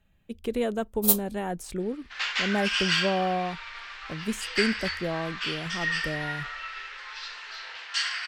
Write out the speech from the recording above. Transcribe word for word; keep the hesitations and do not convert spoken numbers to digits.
fick reda på mina rädslor. Jag märkte vad... Jag visste inte att jag hade